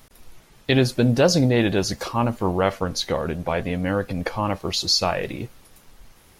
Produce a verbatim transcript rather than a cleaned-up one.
It has been designated as a conifer reference garden by the American Conifer Society.